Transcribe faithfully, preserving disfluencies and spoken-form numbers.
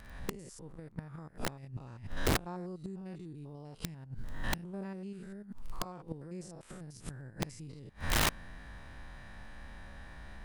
This will break my heart by and by, but I will do my duty while I can, and when I leave her, God will raise up friends for her as he did.